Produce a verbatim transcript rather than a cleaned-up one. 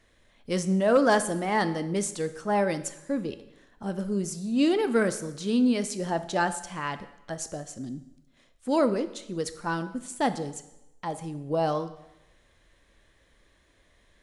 is no less a man than Mister Clarence Hervey, of whose universal genius you have just had a specimen, for which he was crowned with sedges, as he well